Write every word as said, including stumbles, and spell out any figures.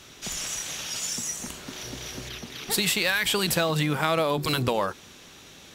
See, she actually tells you how to open a door.